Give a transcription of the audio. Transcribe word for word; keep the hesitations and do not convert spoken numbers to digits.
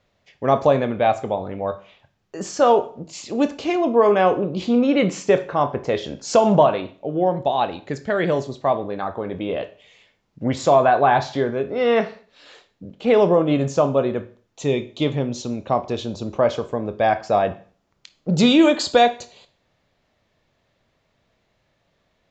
We're not playing them in basketball anymore. So with Caleb Rowe now, he needed stiff competition. Somebody, a warm body, because Perry Hills was probably not going to be it. We saw that last year that, eh, Caleb Rowe needed somebody to, to give him some competition, some pressure from the backside. Do you expect